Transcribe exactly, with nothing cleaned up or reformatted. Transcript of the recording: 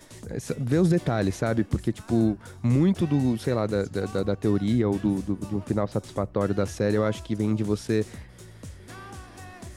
ver os detalhes, sabe? Porque, tipo, muito do, sei lá, da, da, da teoria ou do, do, de um final satisfatório da série, eu acho que vem de você